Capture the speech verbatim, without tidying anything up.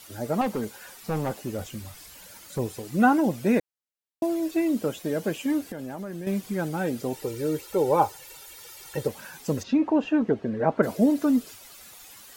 じゃないかなという、そんな気がします。そうそう。なので、日本人としてやっぱり宗教にあまり免疫がないぞという人は、えっと、その新興宗教っていうのはやっぱり本当に